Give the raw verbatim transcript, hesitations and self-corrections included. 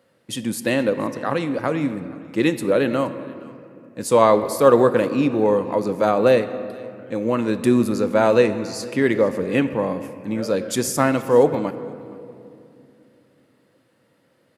you should do stand-up. And I was like, how do you, how do you even get into it? I didn't know. And so I started working at Ybor. I was a valet. And one of the dudes was a valet who was a security guard for the Improv. And he was like, just sign up for open mic.